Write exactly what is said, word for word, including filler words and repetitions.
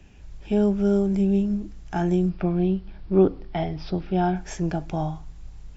Hillview Living Allanbrooke Road and Sofitel Singapore